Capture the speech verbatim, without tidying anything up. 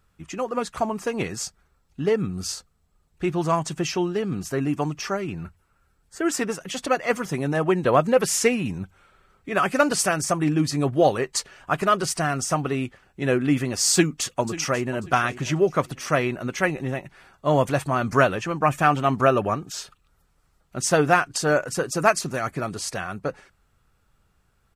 Do you know what the most common thing is? Limbs. People's artificial limbs they leave on the train. Seriously, there's just about everything in their window. I've never seen... You know, I can understand somebody losing a wallet. I can understand somebody, you know, leaving a suit on the suit, train in a bag, because you walk off the train and the train and you think, oh, I've left my umbrella. Do you remember I found an umbrella once? And so that, uh, so, so that's the thing I can understand. But